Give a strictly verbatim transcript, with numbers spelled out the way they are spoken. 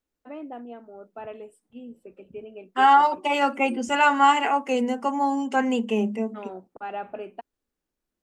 venda, mi amor, para el esguince que él tiene en el pie. Ah, ok, ok, tú se la amarras, ok, no es como un torniquete, ok. No, para apretar